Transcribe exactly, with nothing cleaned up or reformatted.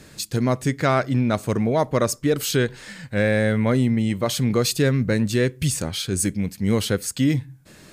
Tematyka, inna formuła. Po raz pierwszy e, moim i waszym gościem będzie pisarz Zygmunt Miłoszewski.